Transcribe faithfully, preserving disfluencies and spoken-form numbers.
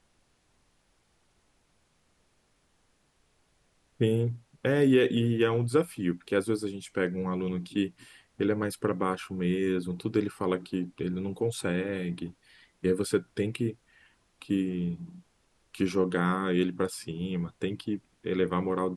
Sim. É, e é, e é um desafio, porque às vezes a gente pega um aluno que ele é mais para baixo mesmo, tudo ele fala que ele não consegue, e aí você tem que, que, que jogar ele para cima, tem que elevar a moral